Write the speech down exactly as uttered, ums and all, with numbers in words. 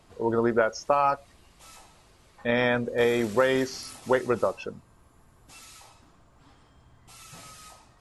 We're going to leave that stock. And a race weight reduction.